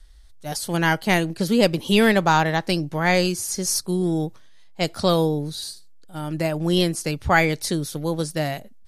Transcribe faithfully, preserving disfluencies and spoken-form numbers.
that's when our county, because we had been hearing about it. I think Bryce, his school had closed um, that Wednesday prior to. So what was that?